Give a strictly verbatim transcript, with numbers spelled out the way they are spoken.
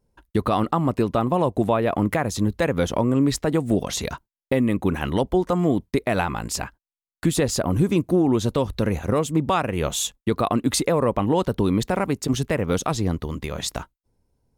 joka on ammatiltaan valokuvaaja, on kärsinyt terveysongelmista jo vuosia, ennen kuin hän lopulta muutti elämänsä. Kyseessä on hyvin kuuluisa tohtori Rosmi Barrios, joka on yksi Euroopan luotetuimmista ravitsemus- ja terveysasiantuntijoista.